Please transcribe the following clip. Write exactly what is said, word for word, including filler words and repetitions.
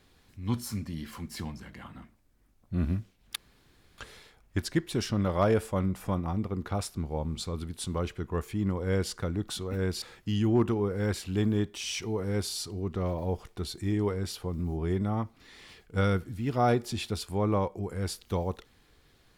nutzen die Funktion sehr gerne. Mhm. Jetzt gibt es ja schon eine Reihe von, von anderen Custom-ROMs, also wie zum Beispiel Graphene O S, Calyx O S, Iode O S, Lineage O S oder auch das E O S von Murena. Äh, wie reiht sich das Woller O S dort?